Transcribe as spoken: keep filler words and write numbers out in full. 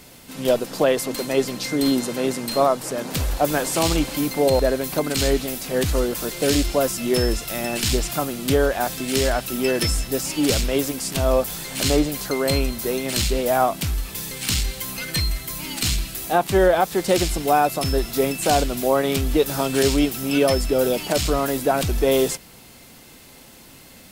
You know, the place with amazing trees, amazing bumps, and I've met so many people that have been coming to Mary Jane territory for thirty plus years, and just coming year after year after year to, to ski amazing snow, amazing terrain day in and day out. After, after taking some laps on the Jane side in the morning, getting hungry, we, we always go to Pepperoni's down at the base.